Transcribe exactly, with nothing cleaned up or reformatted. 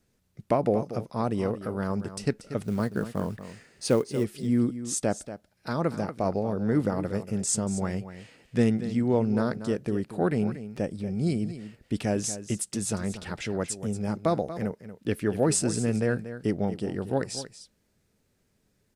bubble of audio around the tip of the microphone. So if you step out of that bubble or move out of it in some way, then you will not get the recording that you need because it's designed to capture what's in that bubble. And if your voice isn't in there, it won't get your voice.